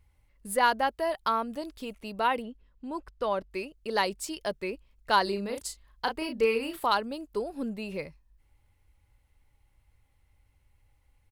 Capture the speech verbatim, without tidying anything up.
ਜ਼ਿਆਦਾਤਰ ਆਮਦਨ ਖੇਤੀਬਾੜੀ, ਮੁੱਖ ਤੌਰ ਤੇ ਇਲਾਇਚੀ ਅਤੇ ਕਾਲੀ ਮਿਰਚ, ਅਤੇ ਡੇਅਰੀ ਫਾਰਮਿੰਗ ਤੋਂ ਹੁੰਦੀ ਹੈ।